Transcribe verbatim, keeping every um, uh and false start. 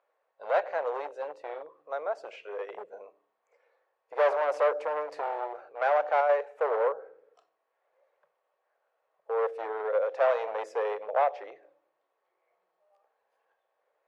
And that kind of leads into my message today even. If you guys want to start turning to Malachi four, or if you're Italian, they say Malachi.